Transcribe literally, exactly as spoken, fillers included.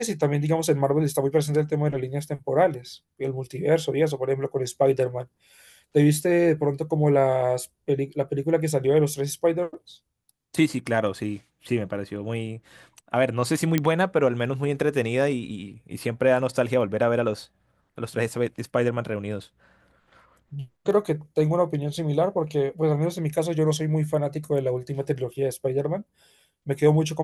y también, digamos, en Marvel está muy presente el tema de las líneas temporales, y el multiverso y eso, por ejemplo, con Spider-Man. ¿Te viste de pronto como las peli- la película que salió de los tres Spider-Man? Sí, sí, claro, sí, sí, me pareció muy, a ver, no sé si muy buena, pero al menos muy entretenida y, y- y siempre da nostalgia volver a ver a los, a los tres Sp- Spider-Man reunidos. Creo que tengo una opinión similar porque, pues al menos en mi caso, yo no soy muy fanático de la última trilogía de Spider-Man. Me quedo mucho